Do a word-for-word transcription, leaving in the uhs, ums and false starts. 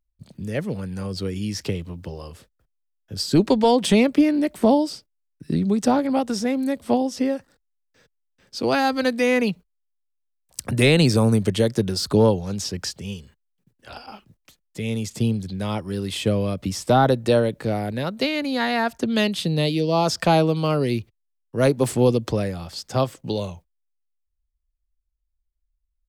everyone knows what he's capable of. A Super Bowl champion, Nick Foles? Are we talking about the same Nick Foles here? So what happened to Danny? Danny's only projected to score one sixteen. Uh, Danny's team did not really show up. He started Derek Carr. Now, Danny, I have to mention that you lost Kyler Murray right before the playoffs. Tough blow.